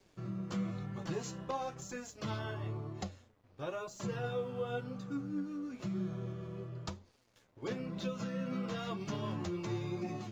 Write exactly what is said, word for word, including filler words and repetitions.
Well, this box is mine, but I'll sell one to you. Winter's in the morning.